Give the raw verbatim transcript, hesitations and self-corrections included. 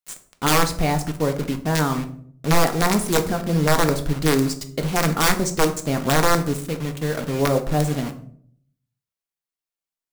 Hours passed before it could be found. When at last the accompanying letter was produced, it had an office date stamp right over the signature of the royal president.